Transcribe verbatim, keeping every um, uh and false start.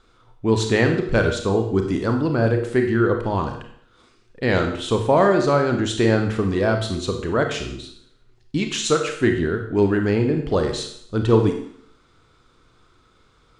We'll stand the pedestal with the emblematic figure upon it. And, so far as I understand from the absence of directions, each such figure will remain in place until the